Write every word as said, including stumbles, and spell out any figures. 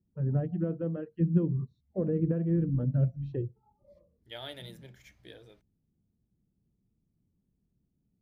Hani belki biraz daha merkezde oluruz. Oraya gider gelirim ben tarzı bir şey. Ya aynen, İzmir küçük bir yer zaten.